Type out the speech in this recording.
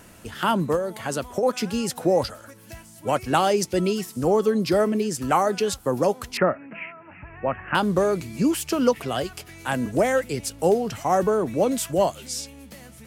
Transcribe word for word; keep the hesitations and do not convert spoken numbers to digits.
Hamburg has a Portuguese quarter, what lies beneath northern Germany's largest Baroque church, what Hamburg used to look like and where its old harbour once was.